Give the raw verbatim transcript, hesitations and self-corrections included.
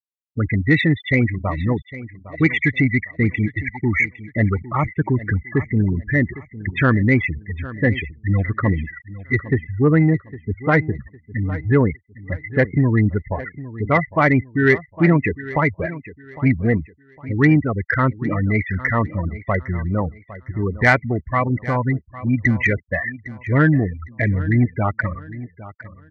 When conditions change without notice, quick strategic thinking is crucial, and with obstacles consistently impending, determination is essential in overcoming them. It's this willingness, decisiveness, and resilience that sets Marines apart. With our fighting spirit, we don't just fight back, we win. Marines are the constant our nation counts on to fight the unknown. Through adaptable problem solving, we do just that. Learn more at marines dot com.